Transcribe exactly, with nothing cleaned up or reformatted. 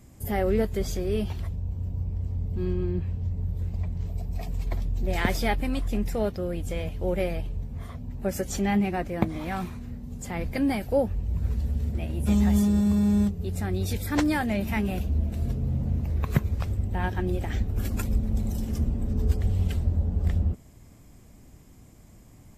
잘 올렸듯이 음, 네, 아시아 팬미팅 투어도 이제 올해 벌써 지난 해가 되었네요. 잘 끝내고 네, 이제 다시 이천이십삼 년을 향해 나아갑니다.